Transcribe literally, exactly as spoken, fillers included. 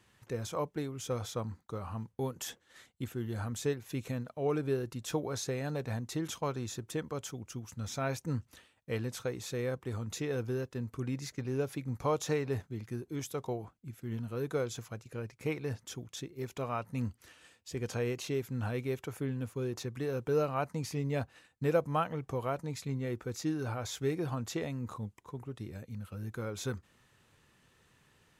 deres oplevelser, som gør ham ondt. Ifølge ham selv fik han overleveret de to af sagerne, da han tiltrådte i september to tusind og seksten. Alle tre sager blev håndteret ved, at den politiske leder fik en påtale, hvilket Østergaard ifølge en redegørelse fra de radikale tog til efterretning. Sekretariatschefen har ikke efterfølgende fået etableret bedre retningslinjer. Netop mangel på retningslinjer i partiet har svækket håndteringen, konkluderer en redegørelse.